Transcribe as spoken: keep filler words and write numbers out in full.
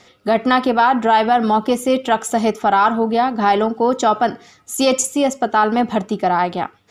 घटना के बाद ड्राइवर मौके से ट्रक सहित फरार हो गया। घायलों को चौपन सी एच सी अस्पताल में भर्ती कराया गया।